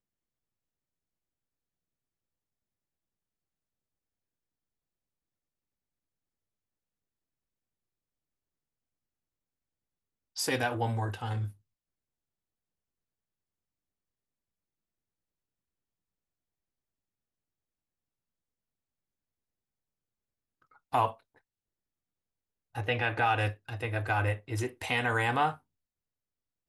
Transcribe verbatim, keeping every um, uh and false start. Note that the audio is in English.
Say that one more time. Oh, I think I've got it. I think I've got it. Is it panorama?